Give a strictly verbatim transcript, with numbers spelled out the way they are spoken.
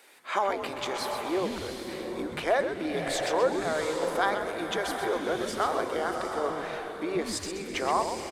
How I can just feel good. You can be extraordinary in the fact that you just feel good. It's not like you have to go be a Steve Jobs.